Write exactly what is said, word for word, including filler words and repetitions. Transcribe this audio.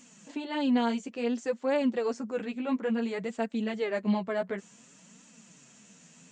fila y nada, dice que él se fue, entregó su currículum, pero en realidad esa fila ya era como para personas